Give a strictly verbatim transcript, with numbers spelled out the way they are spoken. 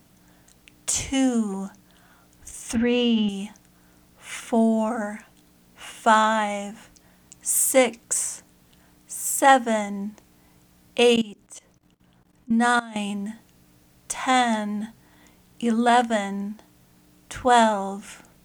two, three, four, five, six, seven, eight, nine, ten, eleven, twelve.